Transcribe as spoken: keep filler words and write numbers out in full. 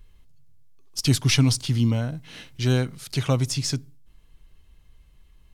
z těch zkušeností víme, že v těch lavicích se